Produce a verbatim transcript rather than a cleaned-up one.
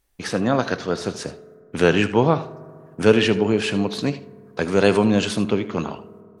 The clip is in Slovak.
Nech sa neláka tvoje srdce. Veríš Boha? Veríš, že Boh je všemocný? Tak veraj vo mňa, že som to vykonal.